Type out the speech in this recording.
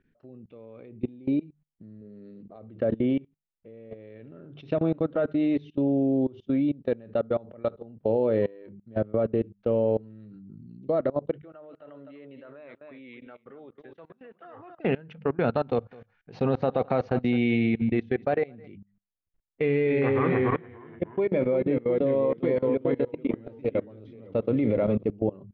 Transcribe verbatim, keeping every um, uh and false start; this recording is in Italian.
appunto è di lì, mh, abita lì. E non- ci siamo incontrati su, su internet, abbiamo parlato un po' e mi aveva detto, mh, guarda, ma perché una volta non vieni da me qui in Abruzzo? Insomma, ho detto, "Ah, va bene, non c'è problema, tanto sono stato a casa di- dei suoi parenti. E, e poi mi aveva detto, poi li ho mangiati lì una sera quando sono stato lì, veramente buono.